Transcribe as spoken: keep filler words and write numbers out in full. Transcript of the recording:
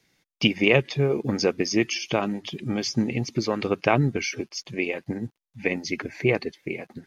Die Werte, unser Besitzstand müssen insbesondere dann beschützt werden, wenn sie gefährdet werden.